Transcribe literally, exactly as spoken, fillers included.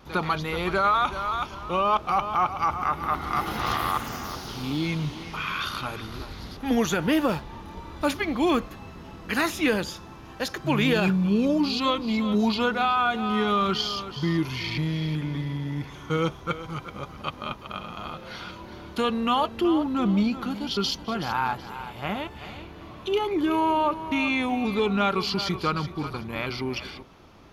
esta manera. Quin pàjaro. Musa meva, has vingut. Gràcies. És que volia... Ni musa ni musaranyes, Virgili. Te noto una mica desesperat, eh? I allò teu d'anar ressuscitant empordanesos.